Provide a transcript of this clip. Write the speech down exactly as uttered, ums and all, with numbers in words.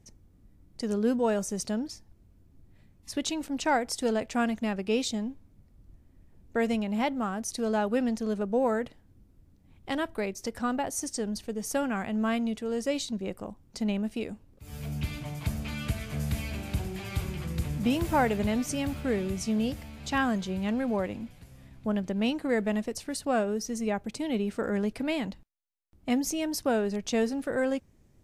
to the lube oil systems, switching from charts to electronic navigation, berthing and head mods to allow women to live aboard, and upgrades to combat systems for the sonar and mine neutralization vehicle, to name a few. Being part of an M C M crew is unique, challenging, and rewarding. One of the main career benefits for S W Os is the opportunity for early command. M C M S W Os are chosen for early